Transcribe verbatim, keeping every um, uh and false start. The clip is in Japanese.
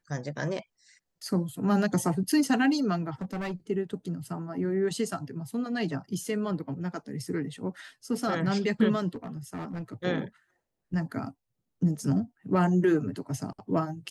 感じがね。そうそう。まあなんかさ、普通にサラリーマンが働いてる時のさ、まあ余裕資産ってまあそんなないじゃん。せんまんとかもなかったりするでしょ。そうさ、うん、何百万とかのさ、なんかこう、うん、なんか、なんつうのワンルームとかさ、ワン